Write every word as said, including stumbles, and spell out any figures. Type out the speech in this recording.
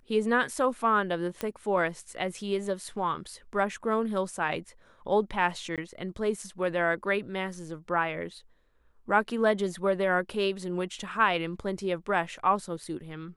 He is not so fond of the thick forests as he is of swamps, brush-grown hillsides, old pastures, and places where there are great masses of briars. Rocky ledges where there are caves in which to hide and plenty of brush also suit him.